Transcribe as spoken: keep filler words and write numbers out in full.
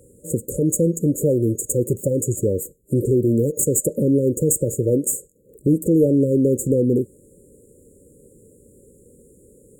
of content and training to take advantage of, including access to online test batch events, weekly online ninety-nine minute